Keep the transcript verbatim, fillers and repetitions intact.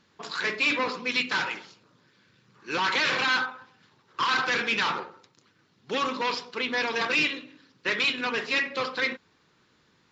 Objetivos militares. La guerra ha terminado. Burgos, primero de abril de mil novecientos treinta.